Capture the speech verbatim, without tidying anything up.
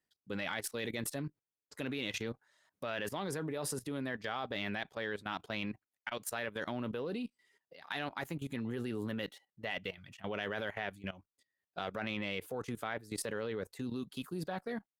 when they isolate against him, it's going to be an issue. But as long as everybody else is doing their job and that player is not playing outside of their own ability, I don't. I think you can really limit that damage. Now, would I rather have, you know, uh, running a four two five, as you said earlier, with two Luke Kuechlys back there?